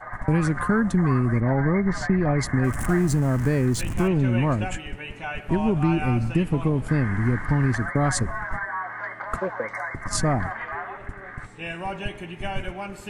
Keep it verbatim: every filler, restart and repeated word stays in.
It has occurred to me that although the sea ice may freeze in our bays early in March, it will be a difficult thing to get ponies across it. Side. Yeah, Roger, could you go to one